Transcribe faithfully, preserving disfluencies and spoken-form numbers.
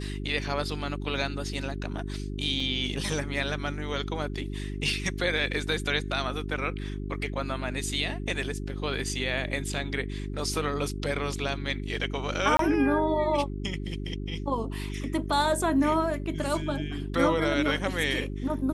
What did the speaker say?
y dejaba su mano colgando así en la cama y le lamía la mano igual como a ti. Y, pero esta historia estaba más de terror porque cuando amanecía en el espejo decía en sangre, no solo los perros lamen, y era como ¡ay, no! ¿Qué te pasa? No, qué trauma. Sí, pero no, bueno, a ver, no, déjame es que no, no